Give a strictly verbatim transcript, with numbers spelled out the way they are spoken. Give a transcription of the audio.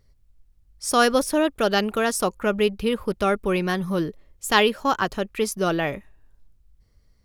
ছয় বছৰত প্ৰদান কৰা চক্ৰবৃদ্ধিৰ সুতৰ পৰিমাণ হ'ল চাৰি শ আঠত্ৰিছ ডলাৰ।